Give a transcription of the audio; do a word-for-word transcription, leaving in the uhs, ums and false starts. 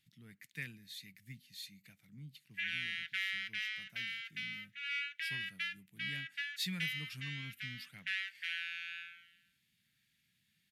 τίτλο «Εκτέλεση, εκδίκηση, καθαρμή», κυκλοφορεί από τις εκδόσεις Πατάκη και είναι σε όλα τα βιβλιοπωλεία. Σήμερα φιλοξενούμενος του News Hub.